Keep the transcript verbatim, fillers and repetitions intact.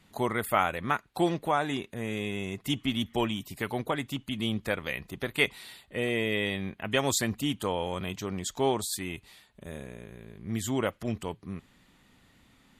occorre fare, ma con quali eh, tipi di politiche, con quali tipi di interventi? Perché eh, abbiamo sentito nei giorni scorsi eh, misure appunto